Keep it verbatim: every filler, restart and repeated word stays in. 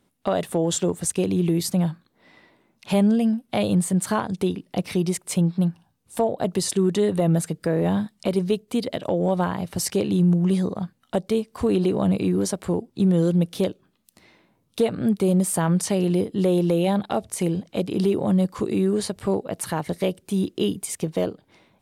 og at foreslå forskellige løsninger. Handling er en central del af kritisk tænkning. For at beslutte, hvad man skal gøre, er det vigtigt at overveje forskellige muligheder, og det kunne eleverne øve sig på i mødet med Kjeld. Gennem denne samtale lagde læreren op til, at eleverne kunne øve sig på at træffe rigtige etiske valg